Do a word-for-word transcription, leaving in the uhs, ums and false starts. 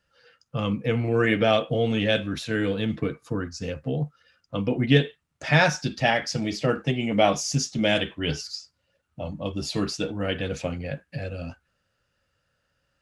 um, and worry about only adversarial input, for example. Um, but we get past attacks and we start thinking about systematic risks um, of the sorts that we're identifying at, at, uh,